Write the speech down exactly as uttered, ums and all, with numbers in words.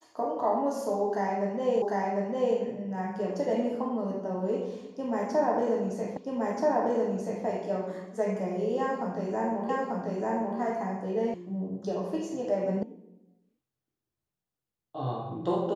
Cũng có một số cái vấn đề cái vấn đề là, kiểu, trước đấy mình không ngờ tới, nhưng mà chắc là bây giờ mình sẽ nhưng mà chắc là bây giờ mình sẽ phải, kiểu, dành cái, a, khoảng thời gian một a, khoảng thời gian một hai tháng tới đây, ừm, kiểu, fix những cái vấn